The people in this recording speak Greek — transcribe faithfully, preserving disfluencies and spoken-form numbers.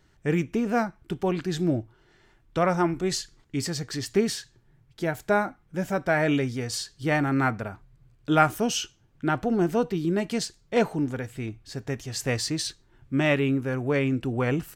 ρητίδα του πολιτισμού. Τώρα θα μου πεις, είσαι σεξιστής και αυτά δεν θα τα έλεγες για έναν άντρα. Λάθος. Να πούμε εδώ ότι οι γυναίκες έχουν βρεθεί σε τέτοιες θέσεις, marrying their way into wealth,